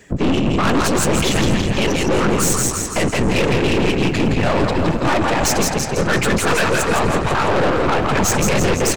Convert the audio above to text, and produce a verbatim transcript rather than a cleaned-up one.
The monetization, influence, and community you can build with podcasting is the virtual truth of the power of podcasting is